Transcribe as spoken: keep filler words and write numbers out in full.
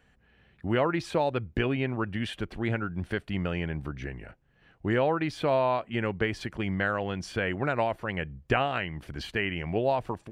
We already saw the billion reduced to three hundred fifty million in Virginia. We already saw, you know, basically Maryland say, we're not offering a dime for the stadium. We'll offer